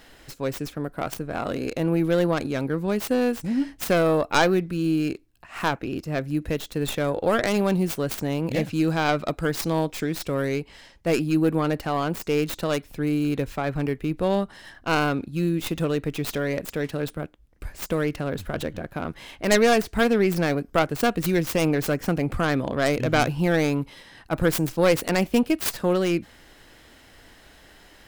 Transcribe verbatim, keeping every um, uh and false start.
voices from across the valley, and we really want younger voices. Mm-hmm. So I would be happy to have you pitch to the show, or anyone who's listening, yeah. if you have a personal true story that you would want to tell on stage to like three to five hundred people, um, you should totally pitch your story at storytellers pro- storytellers project dot com. And I realized part of the reason I brought this up is you were saying there's like something primal, right? Mm-hmm. About hearing a person's voice. And I think it's totally